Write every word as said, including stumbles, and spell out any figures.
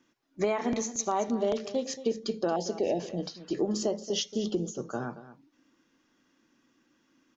Während des Zweiten Weltkriegs blieb die Börse geöffnet, die Umsätze stiegen sogar.